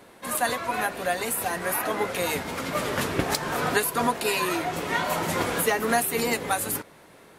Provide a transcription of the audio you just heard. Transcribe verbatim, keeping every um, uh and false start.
Sale por naturaleza, no es como que no es como que sean una serie de pasos